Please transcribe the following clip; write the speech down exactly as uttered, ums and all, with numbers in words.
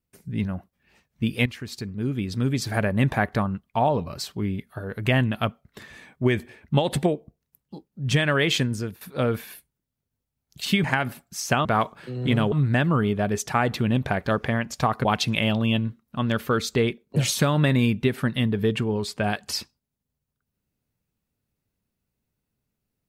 you know, the interest in movies. Movies have had an impact on all of us. We are, again, up with multiple generations of, of you have some about, mm. you know, memory that is tied to an impact. Our parents talk about watching Alien on their first date. Yeah. There's so many different individuals that